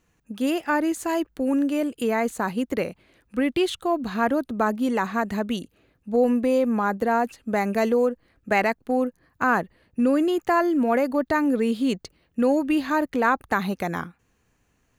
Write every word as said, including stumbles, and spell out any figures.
ᱜᱮᱟᱨᱮᱥᱟᱭ ᱯᱩᱱ ᱜᱮᱞ ᱮᱭᱟᱭ ᱥᱟᱹᱦᱤᱛ ᱨᱮ ᱵᱨᱤᱴᱤᱥ ᱠᱚ ᱵᱷᱟᱨᱚᱛ ᱵᱟᱹᱜᱤ ᱞᱟᱦᱟ ᱫᱷᱟᱹᱵᱤᱡ ᱵᱳᱢᱵᱮ, ᱢᱟᱫᱽᱫᱨᱟᱡᱽ, ᱵᱮᱝᱜᱟᱞᱳᱨ, ᱵᱮᱨᱟᱠᱯᱩᱨ ᱟᱨ ᱱᱚᱭᱱᱤᱛᱟᱞ ᱢᱚᱬᱮ ᱜᱚᱴᱟᱝ ᱨᱤᱦᱤᱴ ᱱᱳᱣᱵᱤᱦᱟᱨ ᱠᱞᱟᱵᱽ ᱛᱟᱦᱮᱸ ᱠᱟᱱᱟ ᱾